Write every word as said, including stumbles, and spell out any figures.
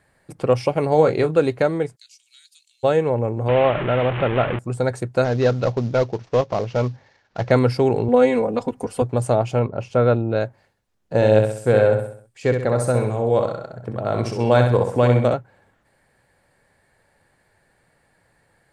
ترشح ان هو يفضل يكمل اونلاين، ولا ان هو ان انا مثلا لا الفلوس اللي انا كسبتها دي ابدا اخد بيها كورسات علشان اكمل شغل اونلاين، ولا اخد كورسات مثلا عشان اشتغل آه، في في شركة مثلا اللي هو تبقى مش اونلاين، تبقى اوفلاين بقى.